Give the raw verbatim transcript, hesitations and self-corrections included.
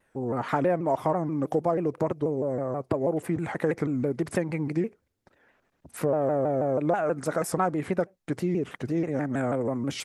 وحاليا مؤخرا كوبايلوت برضو آه، طوروا فيه حكايه الديب ثينكينج دي. فلا الذكاء الصناعي بيفيدك كتير كتير يعني، مش